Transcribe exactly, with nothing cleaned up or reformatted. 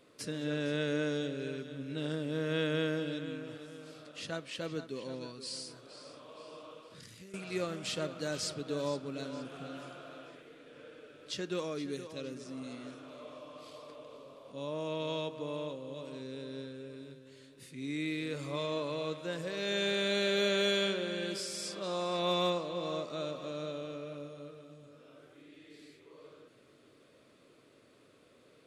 شب شب دعاست. خیلی ها امشب دست به دعا بلند میکنن. چه دعایی بهتر از این؟ آبا فی هذه الساعة